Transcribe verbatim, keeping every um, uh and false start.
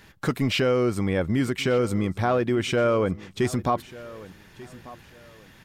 cooking shows, and we have music shows, and me and Pally do a show, and Jason Pops.